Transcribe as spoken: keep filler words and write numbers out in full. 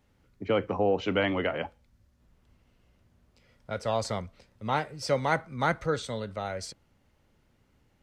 if you like the whole shebang, we got you. That's awesome. My so my my personal advice,